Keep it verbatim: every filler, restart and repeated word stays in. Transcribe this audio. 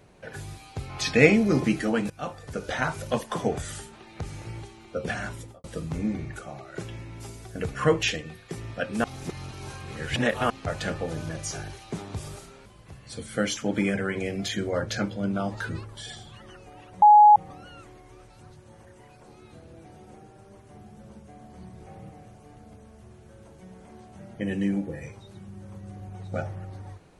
Today we'll be going up the path of Koth, the path of the moon card, and approaching, but not near our temple in Netzach. So first we'll be entering into our temple in Malkut. In a new way. Well,